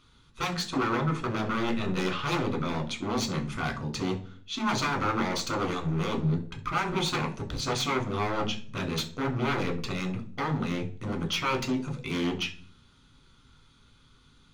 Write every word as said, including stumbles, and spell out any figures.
Thanks to a wonderful memory and a highly developed reasoning faculty, she was able, while still a young maiden, to prove herself the possessor of knowledge that is ordinarily obtained only in the maturity of age.